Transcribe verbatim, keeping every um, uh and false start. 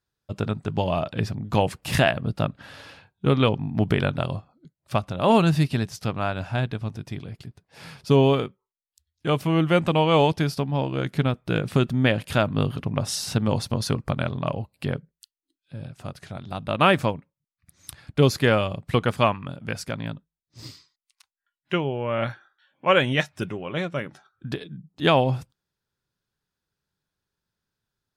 Att den inte bara liksom gav kräm, utan då låg mobilen där och fattade, åh nu fick jag lite ström, nej det här det var inte tillräckligt. Så jag får väl vänta några år tills de har kunnat få ut mer kräm ur de där små, små solpanelerna och för att kunna ladda en iPhone. Då ska jag plocka fram väskan igen. Då var den jättedålig helt enkelt. Det, ja.